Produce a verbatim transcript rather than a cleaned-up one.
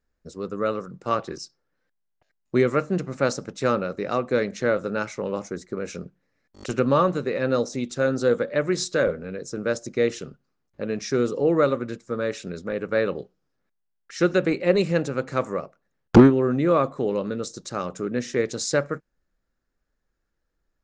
as were the relevant parties. We have written to Professor Patiana, the outgoing chair of the National Lotteries Commission, to demand that the N L C turns over every stone in its investigation and ensures all relevant information is made available. Should there be any hint of a cover-up, we will renew our call on Minister Tao to initiate a separate